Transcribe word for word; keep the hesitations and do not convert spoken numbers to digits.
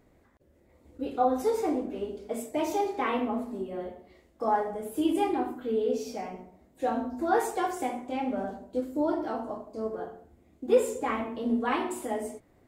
We also celebrate a special time of the year called the Season of Creation from first of September to fourth of October. This time invites us